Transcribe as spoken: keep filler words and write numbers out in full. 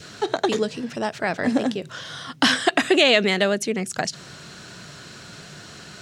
be looking for that forever. Thank you. Okay, Amanda, what's your next question?